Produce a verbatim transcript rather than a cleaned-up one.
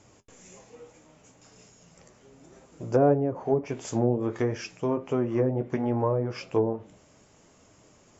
даня хочет с музыкой что то я не понимаю что